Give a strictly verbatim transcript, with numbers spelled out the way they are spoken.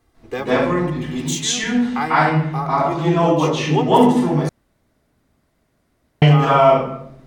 endeavor between you, and uh, you know what you want from it. And uh,